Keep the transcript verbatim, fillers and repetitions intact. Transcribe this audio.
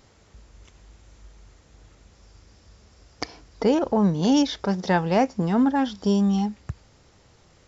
ты умеешь поздравлять с днем рождения